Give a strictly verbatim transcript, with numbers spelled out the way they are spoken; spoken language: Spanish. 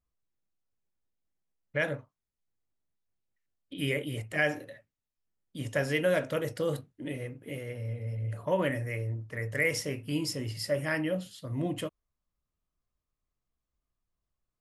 Claro. Y, y está, y está lleno de actores todos eh, eh, jóvenes, de entre trece quince dieciséis años, son muchos.